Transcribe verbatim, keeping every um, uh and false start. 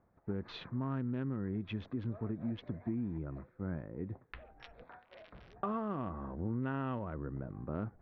But my memory just isn't what it used to be, I'm afraid. Ah, well now I remember.